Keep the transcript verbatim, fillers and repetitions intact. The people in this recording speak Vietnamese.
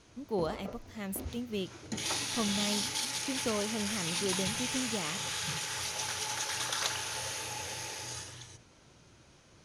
của Epoch Times tiếng Việt. Hôm nay, chúng tôi hân hạnh gửi đến quý khán giả